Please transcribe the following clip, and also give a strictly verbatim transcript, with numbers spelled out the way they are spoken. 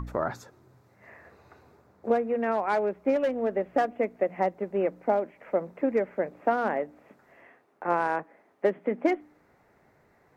for us? Well, you know, I was dealing with a subject that had to be approached from two different sides. Uh, the statistics